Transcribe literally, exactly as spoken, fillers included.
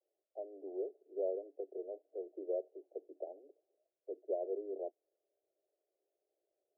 Ambdues ja eren patrones dels diversos capitans de Chiavari i Rapallo.